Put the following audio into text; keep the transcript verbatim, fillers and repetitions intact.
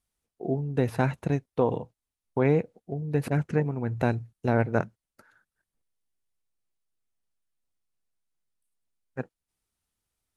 Un desastre todo. Fue un desastre monumental, la verdad.